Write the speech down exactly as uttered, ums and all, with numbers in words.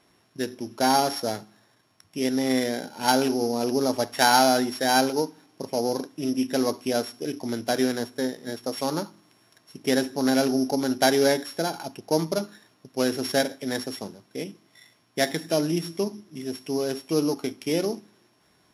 de tu casa tiene algo, alguna fachada, dice algo, por favor indícalo aquí, haz el comentario en, este, en esta zona. Si quieres poner algún comentario extra a tu compra, lo puedes hacer en esa zona, ¿ok? Ya que estás listo, dices tú, esto es lo que quiero,